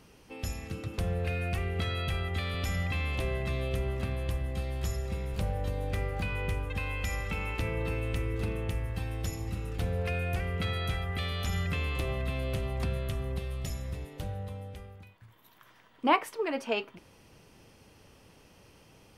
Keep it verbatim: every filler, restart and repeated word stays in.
Next, I'm going to take